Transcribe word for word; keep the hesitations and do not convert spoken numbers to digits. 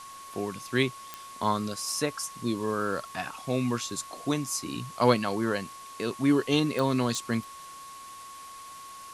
four to three. On the sixth, we were at home versus Quincy. Oh wait, no, we were in we were in Illinois Springfield.